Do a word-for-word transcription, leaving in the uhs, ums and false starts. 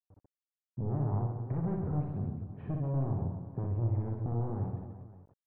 Now, every person should know that he has the right